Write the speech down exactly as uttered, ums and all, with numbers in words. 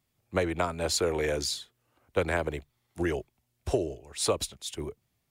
maybe not necessarily as, doesn't have any real pull or substance to it.